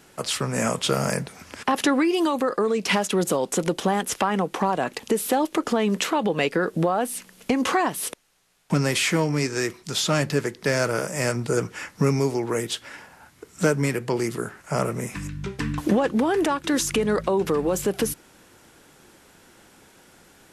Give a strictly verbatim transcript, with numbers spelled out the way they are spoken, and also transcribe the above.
It's from the outside. After reading over early test results of the plant's final product, the self-proclaimed troublemaker was impressed. When they show me the, the scientific data and the removal rates, that made a believer out of me. What won Doctor Skinner over was the